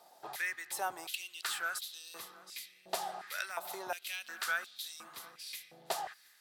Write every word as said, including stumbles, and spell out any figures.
Baby, tell me, can you trust this? Well, I feel like I did right things.